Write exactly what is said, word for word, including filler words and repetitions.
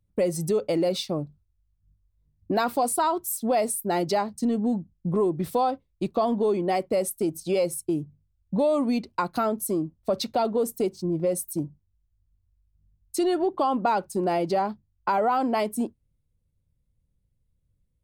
presido election. Na for southwest Naija Tinubu grow before e come go United States U S A go read accounting for Chicago State University. Tinubu come back to Naija around nineteen